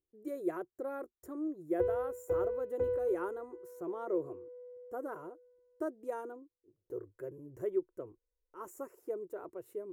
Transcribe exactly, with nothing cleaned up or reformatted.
अद्य यात्रार्थं यदा सार्वजनिकयानं समारोहं तदा तद्यानं दुर्गन्धयुक्तं असह्यं च अपश्यम्।